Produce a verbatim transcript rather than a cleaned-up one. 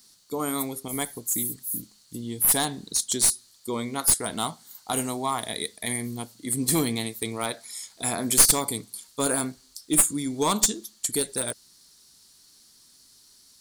going on with my MacBook. The the fan is just going nuts right now. I don't know why. I, I'm not even doing anything right. Uh, I'm just talking. But um, if we wanted to get that